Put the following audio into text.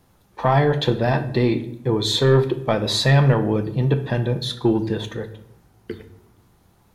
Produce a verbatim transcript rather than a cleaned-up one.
Prior to that date, it was served by the Samnorwood Independent School District.